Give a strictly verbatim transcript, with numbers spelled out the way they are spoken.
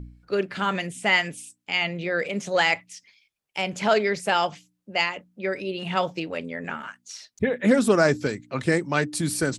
good common sense and your intellect and tell yourself that you're eating healthy when you're not. Here, here's what I think. Okay. My two cents.